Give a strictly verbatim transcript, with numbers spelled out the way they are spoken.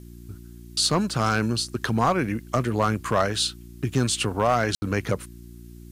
sometimes the commodity underlying price begins to rise and make up